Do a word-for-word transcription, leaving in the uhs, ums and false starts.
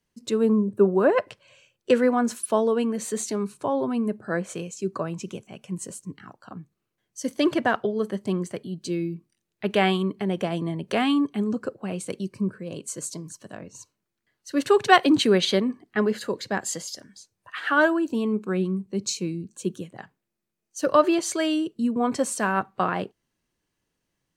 doing the work, everyone's following the system, following the process, you're going to get that consistent outcome. So think about all of the things that you do again and again and again, and look at ways that you can create systems for those. So we've talked about intuition and we've talked about systems. But how do we then bring the two together? So obviously you want to start by